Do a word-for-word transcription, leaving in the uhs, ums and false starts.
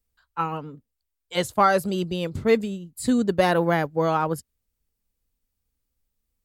Um, as far as me being privy to the battle rap world, I was